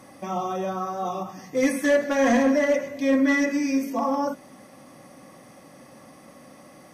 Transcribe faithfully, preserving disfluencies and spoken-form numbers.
आया इससे पहले कि मेरी सांस